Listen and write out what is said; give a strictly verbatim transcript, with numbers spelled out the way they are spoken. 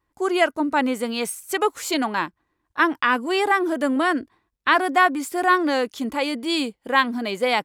कुरियार कम्पानिजों एसेबो खुसि नङा। आं आगुयै रां होदोंमोन, आरो दा बिसोर आंनो खिन्थायो दि रां होनाय जायाखै!